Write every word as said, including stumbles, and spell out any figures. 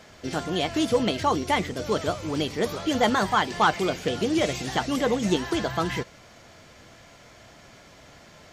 一场熊野追求美少女战士的作者屋内直子，并在漫画里画出了水冰月的形象，用这种隐晦的方式